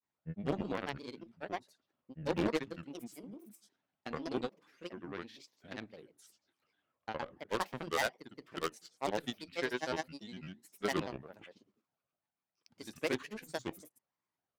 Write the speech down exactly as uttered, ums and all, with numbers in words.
Nope, but and not prearranged templates. Uh, apart from that, it provides all the features that you need to develop a profession. This is very crucial subject